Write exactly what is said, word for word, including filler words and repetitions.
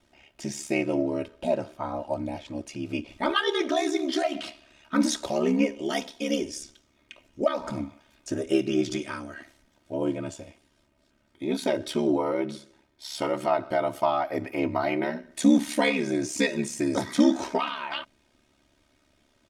to say the word pedophile on national T V. I'm not even glazing Drake. I'm just calling it like it is. Welcome to the A D H D Hour. What were we going to say? You said two words, certified pedophile and a minor. Two phrases, sentences, two crimes.